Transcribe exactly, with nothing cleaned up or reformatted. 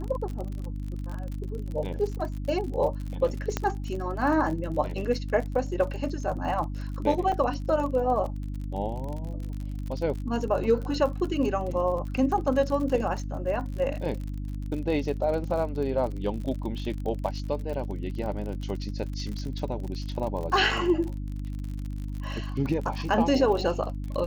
한국어 배우는 것보다 그분이 뭐 네. 크리스마스 때 뭐 뭐지 크리스마스 디너나 아니면 뭐 네. 잉글리시 브렉퍼스트 이렇게 해주잖아요. 그거 네네. 먹어보니까 맛있더라고요. 어, 맞아요. 맞아, 막 요크셔 푸딩 이런 거 괜찮던데 저는 되게 맛있던데요. 네. 네. 근데 이제 다른 사람들이랑 영국 음식 뭐 맛있던데라고 얘기하면은 저 진짜 짐승 쳐다보듯이 쳐다봐가지고 그게 아, 안 맛있다고. 드셔보셔서 어,